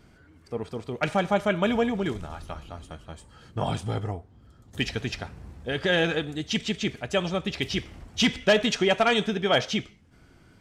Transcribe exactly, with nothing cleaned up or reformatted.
Вторую, вторую, вторую. Альфа, альфа, альфа, молю, молю, молю. Найс, найс, найс, найс, найс. Найс, бро. Тычка, тычка. Э, э, э, чип, чип, чип. От тебя нужна тычка, чип. Чип, дай тычку, я тараню, ты добиваешь, чип.